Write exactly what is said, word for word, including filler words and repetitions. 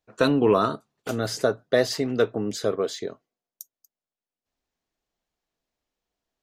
Rectangular en estat pèssim de conservació.